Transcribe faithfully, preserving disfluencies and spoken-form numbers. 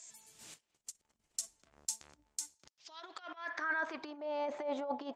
फारुखाबाद थाना सिटी में एसएचओ की